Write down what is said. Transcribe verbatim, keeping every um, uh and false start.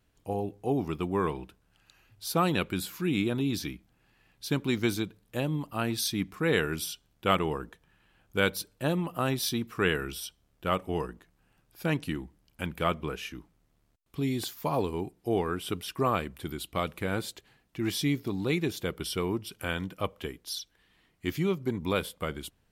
all over the world. Sign-up is free and easy. Simply visit M I C prayers dot org. That's M I C prayers dot org. Thank you, and God bless you. Please follow or subscribe to this podcast to receive the latest episodes and updates. If you have been blessed by this